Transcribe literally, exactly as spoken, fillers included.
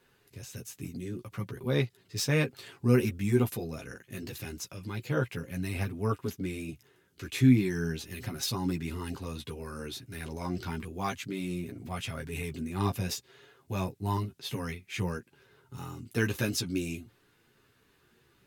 I guess that's the new appropriate way to say it, wrote a beautiful letter in defense of my character. And they had worked with me for two years and kind of saw me behind closed doors. And they had a long time to watch me and watch how I behaved in the office. Well, long story short, um, their defense of me